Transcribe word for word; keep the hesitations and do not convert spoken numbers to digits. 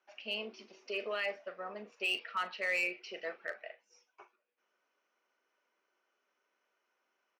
came to destabilize the Roman state contrary to their purpose.